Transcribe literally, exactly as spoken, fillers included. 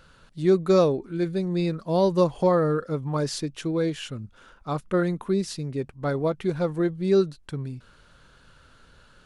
You go, leaving me in all the horror of my situation, after increasing it by what you have revealed to me.